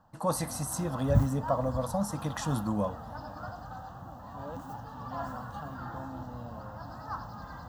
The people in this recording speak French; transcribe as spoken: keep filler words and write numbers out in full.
séquence excessive réalisée par l'Oversound, c'est quelque chose de wow.